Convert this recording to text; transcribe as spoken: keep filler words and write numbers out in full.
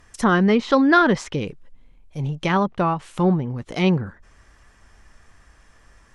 This time they shall not escape." And he galloped off, foaming with anger.